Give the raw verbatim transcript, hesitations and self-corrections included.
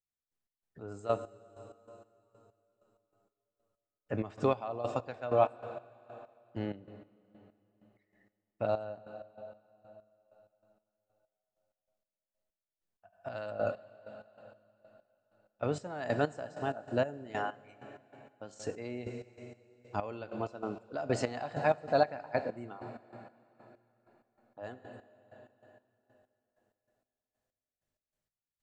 بالضبط. المفتوحة الله فكّر فيها براحتك. إمم. ف آآ بُص أنا بانسى أسماء الأفلام يعني بس إيه، هاقول لك مثلًا لأ بس يعني آخر حاجة اتفرّجت عليها كانت حاجات قديمة عامةً. فاهم؟